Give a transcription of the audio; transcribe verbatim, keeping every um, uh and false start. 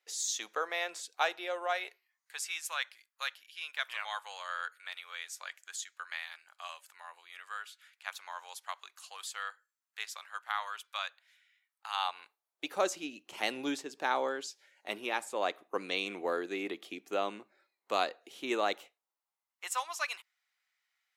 Superman's idea right. Because he's like, like he and Captain yeah. Marvel are in many ways like the Superman of the Marvel universe. Captain Marvel is probably closer based on her powers, but um, because he can lose his powers and he has to like remain worthy to keep them, but he like, it's almost like an